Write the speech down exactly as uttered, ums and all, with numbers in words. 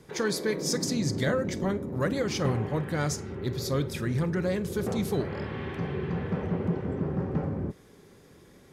Retrospect sixties Garage Punk Radio Show and Podcast, episode three hundred fifty-four.